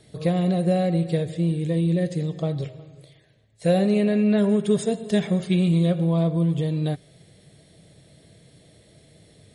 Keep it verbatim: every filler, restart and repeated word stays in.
وكان ذلك في ليلة القدر. ثانيا أنه تفتح فيه أبواب الجنة